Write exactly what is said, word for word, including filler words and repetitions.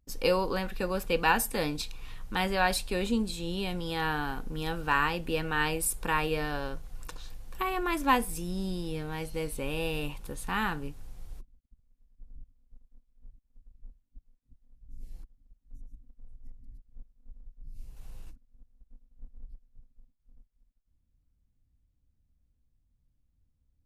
Eu lembro que eu gostei bastante, mas eu acho que hoje em dia minha, minha vibe é mais praia, praia mais vazia, mais deserta, sabe?